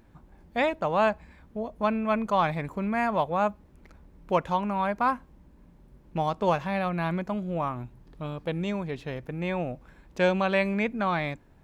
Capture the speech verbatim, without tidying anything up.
เอ๊ะแต่ว่าวันวันก่อนเห็นคุณแม่บอกว่าปวดท้องน้อยปะหมอตรวจให้แล้วนะไม่ต้องห่วงเออเป็นนิ่วเฉยๆเป็นนิ่วเจอมะเร็งนิดหน่อย